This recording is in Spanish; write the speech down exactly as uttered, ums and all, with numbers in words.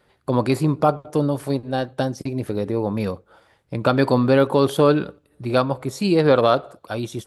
Como que ese impacto no fue nada tan significativo conmigo. En cambio, con Better Call Saul, digamos que sí, es verdad, ahí sí